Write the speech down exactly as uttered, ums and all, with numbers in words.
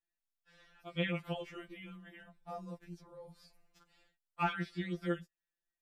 A man of culture indeed over here. I love pizza rolls. I refuse their